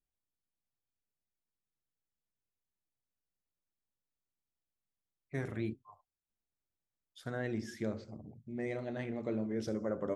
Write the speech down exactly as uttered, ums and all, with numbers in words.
Qué rico. Suena delicioso. Me dieron ganas de irme a Colombia solo para probar.